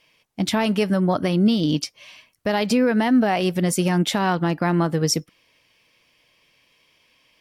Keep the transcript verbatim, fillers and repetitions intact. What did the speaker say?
and try and give them what they need. But I do remember, even as a young child, my grandmother was a